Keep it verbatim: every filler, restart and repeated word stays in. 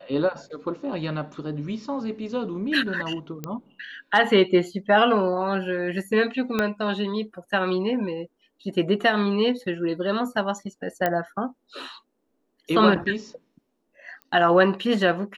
Et là, il faut le faire. Il y en a près de huit cents épisodes ou mille de Naruto, non? Ah, ça a été super long, hein. Je, je sais même plus combien de temps j'ai mis pour terminer, mais j'étais déterminée parce que je voulais vraiment savoir ce qui se passait à la fin. Et Sans me... One Piece? Alors, One Piece, j'avoue